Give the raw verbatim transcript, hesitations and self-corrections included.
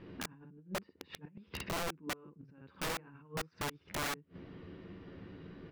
Abend schleicht Filibur, unser treuer Hauswichtel,